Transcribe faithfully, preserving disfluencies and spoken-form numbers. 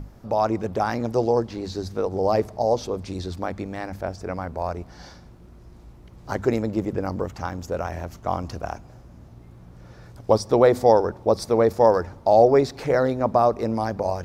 body, the dying of the Lord Jesus, the life also of Jesus might be manifested in my body. I couldn't even give you the number of times that I have gone to that. What's the way forward? What's the way forward? Always carrying about in my body